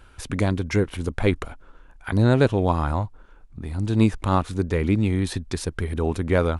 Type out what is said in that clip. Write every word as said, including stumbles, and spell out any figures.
This began to drip through the paper, and in a little while the underneath part of the Daily News had disappeared altogether.